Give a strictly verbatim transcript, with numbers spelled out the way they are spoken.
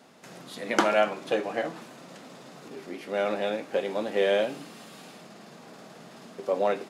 Sit him right out on the table here. Just reach around and pet him on the head. If I wanted to